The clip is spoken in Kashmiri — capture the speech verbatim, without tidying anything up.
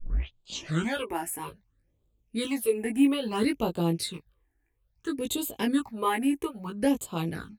ہُنر باسان ییٚلہ زندگی مےٚ لرِ پکان چھ تہٕ بہٕ چھس امیُک معنے تہٕ مدعا ژھانڈان۔